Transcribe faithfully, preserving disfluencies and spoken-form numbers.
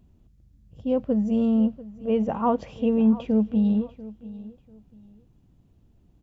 Hypozine without having to be